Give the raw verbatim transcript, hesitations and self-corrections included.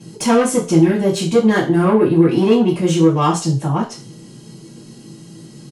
Tell us at dinner that you did not know what you were eating because you were lost in thought?